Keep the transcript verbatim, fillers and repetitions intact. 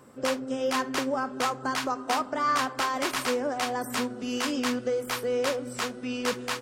Toquei a tua flauta, tua cobra apareceu. Ela subiu, desceu, subiu.